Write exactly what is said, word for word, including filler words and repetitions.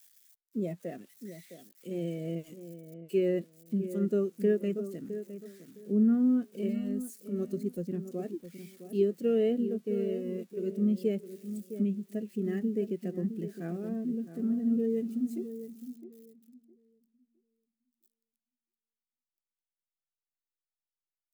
Ya, espérame. Eh, que en el fondo creo que hay dos temas. Uno es como tu situación actual y otro es lo que lo que tú me dijiste, me dijiste al final de que te acomplejaban los temas de neurodivergencia.